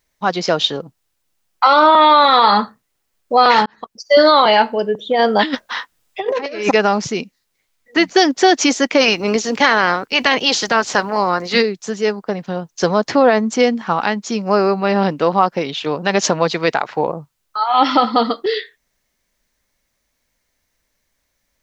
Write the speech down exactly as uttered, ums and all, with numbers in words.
话就消失了。啊，哇，好深奥呀！我的天呐，真的没有想，还有一个东西，这这这其实可以，你是看啊，一旦意识到沉默啊，你就直接不跟你朋友，怎么突然间好安静？我以为我们有很多话可以说，那个沉默就被打破了。哦，